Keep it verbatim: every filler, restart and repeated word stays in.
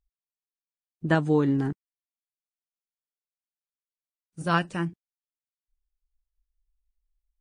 Довольно. Zaten.